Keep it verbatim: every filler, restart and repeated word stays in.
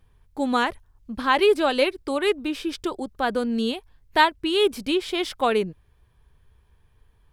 কুমার ভারী জলের তড়িৎবিশিষ্ট উৎপাদন নিয়ে তাঁর পিএইচডি শেষ করেন।